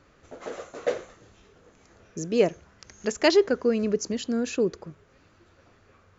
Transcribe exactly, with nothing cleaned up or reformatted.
сбер расскажи какую нибудь смешную шутку